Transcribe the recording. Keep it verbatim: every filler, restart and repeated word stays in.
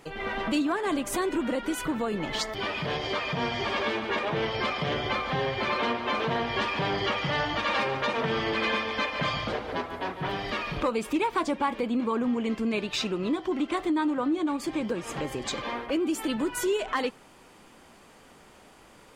de Ioan Alexandru Brătescu Voinești. Povestirea face parte din volumul Întuneric și Lumină, publicat în anul o mie nouă sute doisprezece. În distribuție ale